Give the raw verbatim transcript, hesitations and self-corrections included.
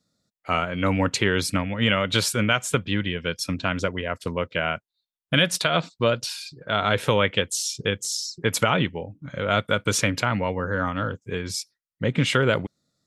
uh, no more tears, no more, you know, just, and that's the beauty of it sometimes that we have to look at. And it's tough, but uh, I feel like it's, it's, it's valuable at, at the same time while we're here on Earth, is making sure that we